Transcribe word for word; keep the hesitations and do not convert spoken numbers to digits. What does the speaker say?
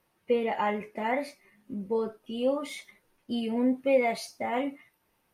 Per altars, votius i un pedestal